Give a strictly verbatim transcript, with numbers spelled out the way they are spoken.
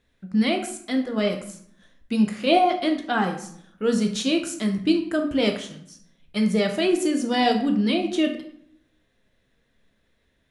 necks and legs, pink hair and eyes, rosy cheeks and pink complexions, and their faces were good-natured